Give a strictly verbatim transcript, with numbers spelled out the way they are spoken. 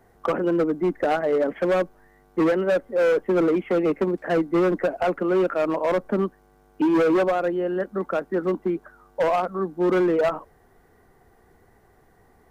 kooxda nabadiidka ah ee al-shabaab deegaanadaas sida la ii sheegay ka mid tahay deegaanka halka loo yaqaano Orotan iyo Yabaarayeele dhulkaasi runtii oo ah dhul buuraley ah